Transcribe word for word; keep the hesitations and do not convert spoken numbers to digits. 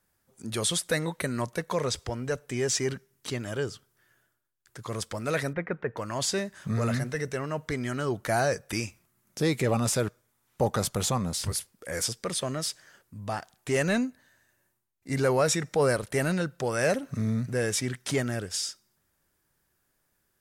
yo sostengo que no te corresponde a ti decir quién eres. Te corresponde a la gente que te conoce mm. o a la gente que tiene una opinión educada de ti. Sí, que van a ser pocas personas. Pues esas personas va, tienen, y le voy a decir poder, tienen el poder mm. de decir quién eres.